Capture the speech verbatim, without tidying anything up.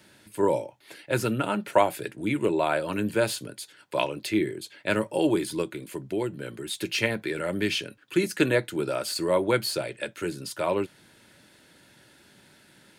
for all. As a nonprofit, we rely on investments, volunteers, and are always looking for board members to champion our mission. Please connect with us through our website at Prison Scholars.